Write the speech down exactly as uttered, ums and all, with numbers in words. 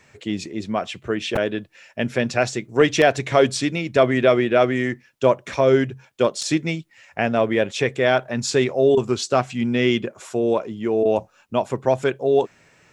is, is much appreciated and fantastic. Reach out to Code Sydney, w w w dot code dot sydney, and they'll be able to check out and see all of the stuff you need for your not-for-profit or